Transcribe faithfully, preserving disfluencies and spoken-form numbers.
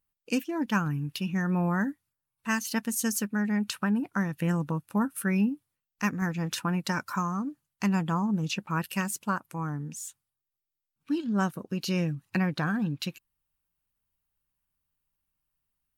If you're dying to hear more, past episodes of Murder in twenty are available for free at murder in twenty dot com and on all major podcast platforms. We love what we do and are dying to